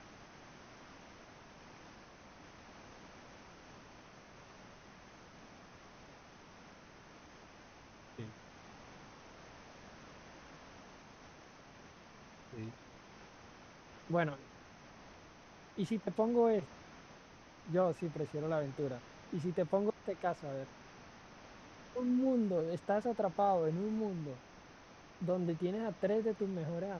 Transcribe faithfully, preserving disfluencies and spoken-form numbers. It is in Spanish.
Sí, sí. Bueno, y si te pongo este, yo sí prefiero la aventura. Y si te pongo este caso, a ver, un mundo, estás atrapado en un mundo donde tienes a tres de tus mejores